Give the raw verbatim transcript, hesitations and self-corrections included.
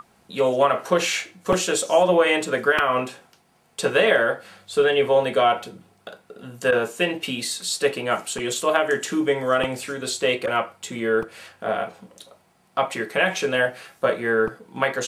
you'll want to push push this all the way into the ground to there, so then you've only got the thin piece sticking up. So you'll still have your tubing running through the stake and up to your uh, up to your connection there, but your micro